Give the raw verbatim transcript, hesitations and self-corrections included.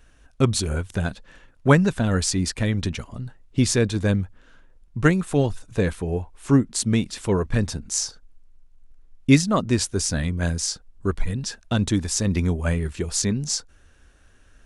Observe that, when the Pharisees came to John, he said to them, "Bring forth, therefore, fruits meet for repentance. Is not this the same as, Repent unto the sending away of your sins?"